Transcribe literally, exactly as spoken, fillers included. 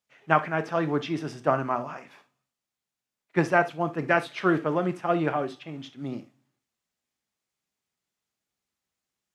Now, can I tell you what Jesus has done in my life? Because that's one thing, that's truth, but let me tell you how it's changed me.